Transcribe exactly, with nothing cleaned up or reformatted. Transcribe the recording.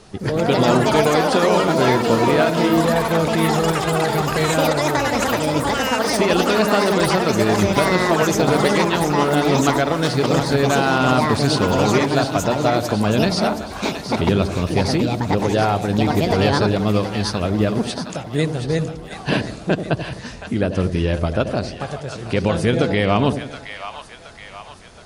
Con el agujero hecho, podría tirar la campera. Sí, el otro día estaba pensando que mis platos favoritos de pequeño, uno eran los macarrones y otros eran, pues eso, o bien las patatas con mayonesa, que yo las conocía así, luego ya aprendí que podía ser llamado ensaladilla rusa. También, también. Y la tortilla de patatas. Que por cierto, que vamos...